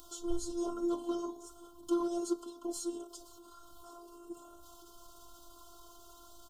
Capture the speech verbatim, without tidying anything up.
this museum in the Louvre, the way as the people see it.